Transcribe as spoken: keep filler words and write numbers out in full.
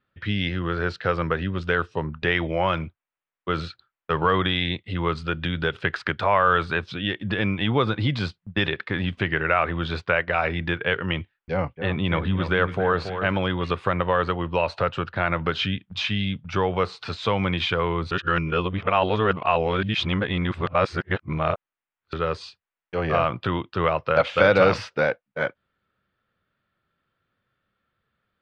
P, who was his cousin, but he was there from day one. Was the roadie. He was the dude that fixed guitars. If and he wasn't, he just did it because he figured it out. He was just that guy. He did. I mean, yeah. yeah and you know, he was know, there he was for there us. For Emily was a friend of ours that we've lost touch with, kind of. But she she drove us to so many shows. Us. Oh yeah. Um, through throughout that. That fed that us that that.